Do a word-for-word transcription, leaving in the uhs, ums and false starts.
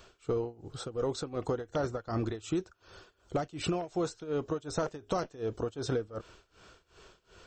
și eu să vă rog să mă corectați dacă am greșit, la Chișinău au fost procesate toate procesele verbale